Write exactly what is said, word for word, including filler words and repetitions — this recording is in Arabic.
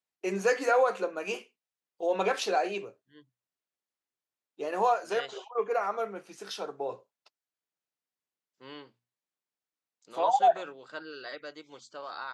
انزاجي دوت لما جه هو ما جابش لعيبه، يعني هو زي ما بيقولوا كده عمل من الفسيخ شربات. امم هو صبر وخلى اللعيبه دي بمستوى اعلى.